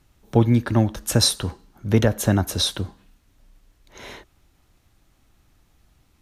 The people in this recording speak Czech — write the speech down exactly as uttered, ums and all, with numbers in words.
podniknout cestu, vydat se na cestu.